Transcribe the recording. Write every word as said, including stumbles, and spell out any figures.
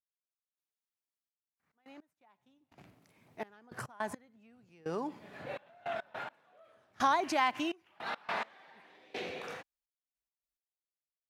My name is Jackie, and I'm a closeted U U. Hi, Jackie.